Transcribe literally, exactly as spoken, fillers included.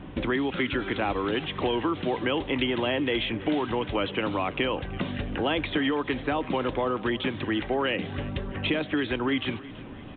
Three will feature Catawba Ridge, Clover, Fort Mill, Indian Land, Nation Ford, Northwestern, and Rock Hill. Lancaster, York, and South Point are part of Region three four A. Chester is in Region